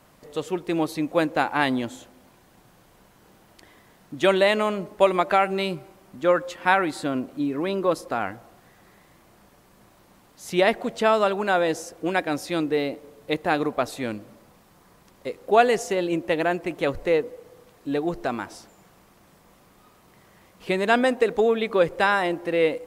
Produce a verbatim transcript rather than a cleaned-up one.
estos últimos cincuenta años. John Lennon, Paul McCartney, George Harrison y Ringo Starr. Si ha escuchado alguna vez una canción de esta agrupación, ¿cuál es el integrante que a usted le gusta más? Generalmente el público está entre